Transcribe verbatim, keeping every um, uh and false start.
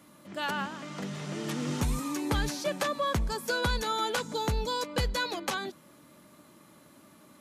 Mashika mwaka suwa na walukungu pita mwapanshi